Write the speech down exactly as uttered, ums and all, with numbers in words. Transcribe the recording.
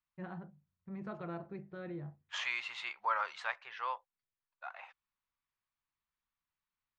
Ya, me hizo acordar tu historia. Sí, sí, sí. Bueno, y sabes que yo